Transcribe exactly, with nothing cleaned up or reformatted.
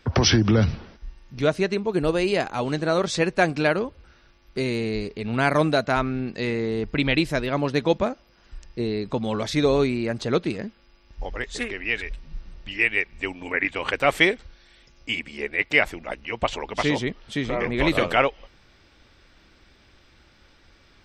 Posible. Yo hacía tiempo que no veía a un entrenador ser tan claro eh, en una ronda tan eh, primeriza, digamos, de Copa, eh, como lo ha sido hoy Ancelotti, ¿eh? Hombre, sí. Es que viene, viene de un numerito en Getafe y viene que hace un año pasó lo que pasó. Sí, sí, sí, sí claro, Miguelito. Claro.